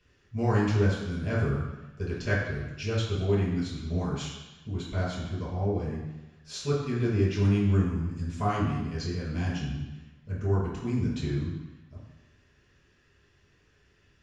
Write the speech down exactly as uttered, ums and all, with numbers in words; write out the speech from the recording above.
More interested than ever, the detective, just avoiding Missus Morse, who was passing through the hallway, slipped into the adjoining room and finding, as he had imagined, a door between the two,